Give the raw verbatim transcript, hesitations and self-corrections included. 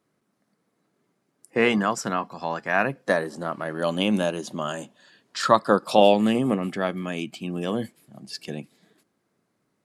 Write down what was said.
Hey, Nelson, alcoholic addict. That is not my real name. That is my trucker call name when I'm driving my eighteen-wheeler. No, I'm just kidding.